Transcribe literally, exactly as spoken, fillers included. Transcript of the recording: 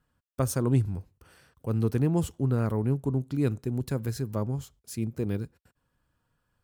pasa lo mismo. Cuando tenemos una reunión con un cliente, muchas veces vamos sin tener